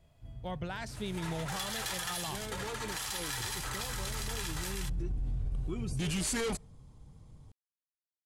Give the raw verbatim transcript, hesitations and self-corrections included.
or blaspheming Muhammad and Allah. Did you see him?